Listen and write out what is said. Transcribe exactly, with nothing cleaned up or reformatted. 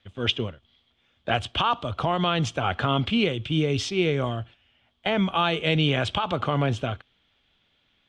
your first order. That's Papa Carmines dot com, P A P A C A R M I N E S, Papa Carmines dot com.